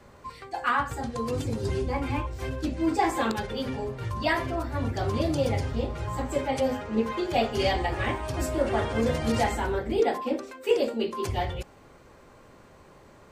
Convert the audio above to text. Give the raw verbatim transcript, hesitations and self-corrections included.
तो आप सब लोगों से निवेदन है कि पूजा सामग्री को या तो हम गमले में रखें, सबसे पहले मिट्टी का एक लेयर लगाएं, उसके ऊपर पूजा सामग्री रखें, फिर एक मिट्टी का